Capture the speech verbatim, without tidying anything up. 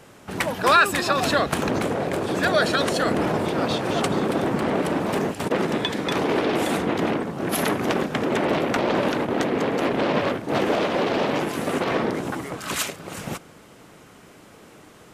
Классный щелчок. Сделай щелчок. Сейчас, сейчас.